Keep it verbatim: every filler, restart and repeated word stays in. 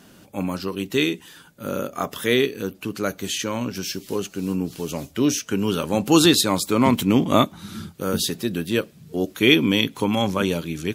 en majorité. Euh, après, euh, toute la question, je suppose que nous nous posons tous, que nous avons posé séance tenante, nous, hein, euh, c'était de dire, ok, mais comment on va y arriver?